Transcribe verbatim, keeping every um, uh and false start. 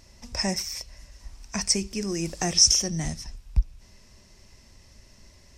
peth at ei gilydd ers llynedd.